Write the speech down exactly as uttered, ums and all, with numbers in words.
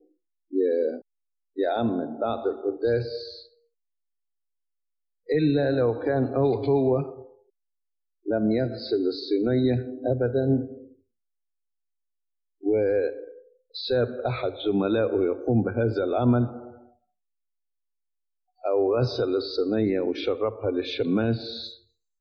يعمد بعد القداس إلا لو كان أو هو لم يغسل الصينية أبدا وساب أحد زملائه يقوم بهذا العمل، أو غسل الصينية وشربها للشماس